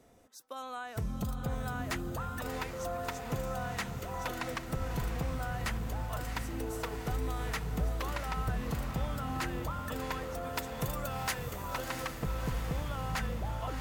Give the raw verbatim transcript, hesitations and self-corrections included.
Spotlight, moonlight, the white church, moonlight, so look good in moonlight. Why does it seem so bad, mine? Spotlight, moonlight, the white church, moonlight, so look good in moonlight. All